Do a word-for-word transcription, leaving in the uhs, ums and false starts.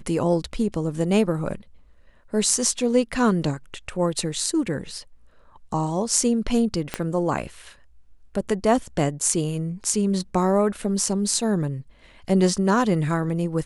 the old people of the neighborhood, her sisterly conduct towards her suitors, all seem painted from the life. But the deathbed scene seems borrowed from some sermon, and is not in harmony with